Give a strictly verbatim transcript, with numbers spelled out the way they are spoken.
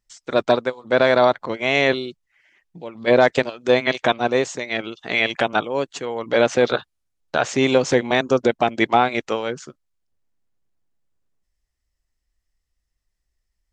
tratar de volver a grabar con él, volver a que nos den el canal S en el, en el canal ocho, volver a hacer así los segmentos de Pandiman y todo eso.